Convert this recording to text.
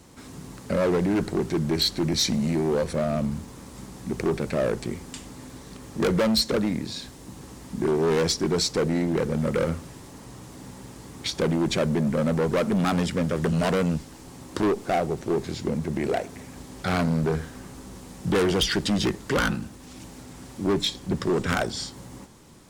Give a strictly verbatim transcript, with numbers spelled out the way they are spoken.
I already reported this to the C E O of um, the Port Authority. We have done studies. The O A S did a study. We had another study which had been done about what the management of the modern port, cargo port is going to be like. And uh, there is a strategic plan which the port has.